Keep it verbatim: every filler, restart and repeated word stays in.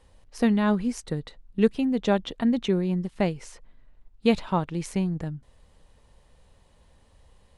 So now he stood, looking the judge and the jury in the face, yet hardly seeing them.